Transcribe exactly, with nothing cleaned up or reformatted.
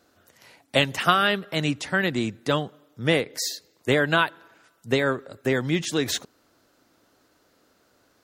And time and eternity don't mix. They are not, they are, they are mutually exclusive.